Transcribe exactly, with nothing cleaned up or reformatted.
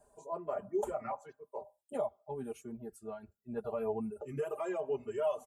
Aus Online. Julian, herzlich willkommen. Ja, auch wieder schön hier zu sein in der Dreierrunde. In der Dreierrunde, ja.